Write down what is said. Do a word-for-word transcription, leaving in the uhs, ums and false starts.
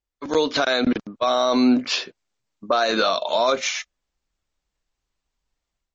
several times bombed by the Austro-Hungarian